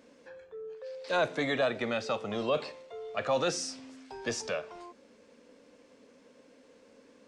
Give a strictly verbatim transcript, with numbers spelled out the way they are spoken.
I figured out how to give myself a new look. I call this Vista.